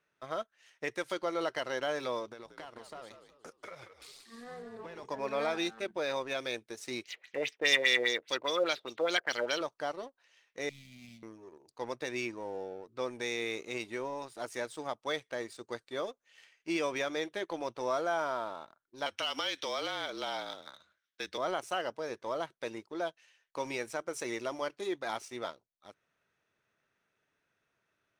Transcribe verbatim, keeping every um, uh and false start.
Ajá. Este fue cuando la carrera de, los de los carros, ¿sabes? Ah, no, Bueno, esa como no no la la viste, pues obviamente sí. Este fue cuando el asunto de la carrera de los carros, eh, mm, ¿cómo te digo? Donde ellos hacían sus apuestas y su cuestión, y obviamente como toda la, la trama de toda la, la, de toda la saga, pues de todas las películas, comienza a perseguir la muerte y así van.